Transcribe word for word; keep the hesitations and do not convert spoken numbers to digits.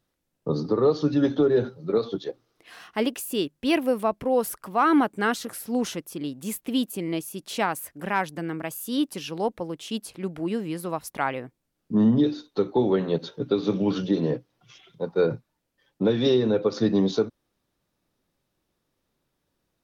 Здравствуйте, Виктория. Здравствуйте. Алексей, первый вопрос к вам от наших слушателей. Действительно, сейчас гражданам России тяжело получить любую визу в Австралию? Нет, такого нет. Это заблуждение. Это навеянное последними событиями.